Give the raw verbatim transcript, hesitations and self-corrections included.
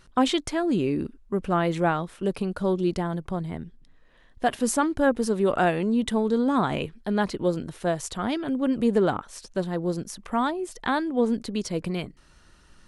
"I should tell you," replies Ralph, looking coldly down upon him, "that for some purpose of your own you told a lie, and that it wasn't the first time, and wouldn't be the last, that I wasn't surprised, and wasn't to be taken in."